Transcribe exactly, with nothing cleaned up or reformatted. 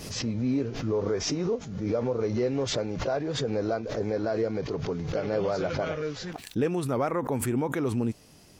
recibir los residuos, digamos rellenos sanitarios en el, en el área metropolitana de Guadalajara. Lemus Navarro confirmó que los municipios